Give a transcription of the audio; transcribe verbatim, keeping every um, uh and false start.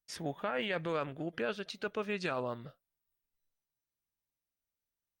Słuchaj, ja byłam głupia, że ci to powiedziałam.